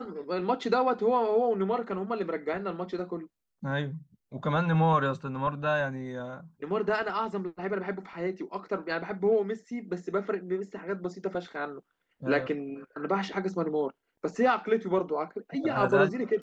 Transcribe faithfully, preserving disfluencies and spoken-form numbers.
الماتش دوت هو هو ونيمار كانوا هما اللي مرجعينا الماتش ده كله. ايوه، وكمان نيمار يا اسطى، نيمار ده يعني آه، نيمار ده انا اعظم لعيب انا بحبه في حياتي، واكتر يعني بحبه هو وميسي، بس بفرق بميسي حاجات بسيطه فشخ عنه. آه، لكن انا بعشق حاجه اسمها نيمار. بس هي عقليته برضه عقل اي ده برازيلي كده.